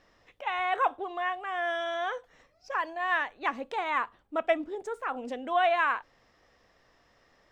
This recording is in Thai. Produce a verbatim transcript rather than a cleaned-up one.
แกขอบคุณมากนะฉันน่ะอยากให้แกมาเป็นเพื่อนเจ้าสาวของฉันด้วยอ่ะ